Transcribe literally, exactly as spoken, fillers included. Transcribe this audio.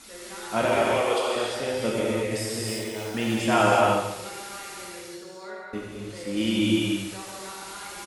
Ahora lo estoy haciendo que es mi guisado. Sí.